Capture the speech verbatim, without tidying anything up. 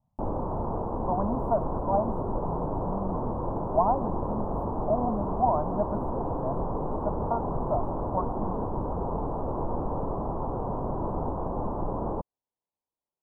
But when he says Christ redeemed you, why is Jesus the only one in a position to purchase us or to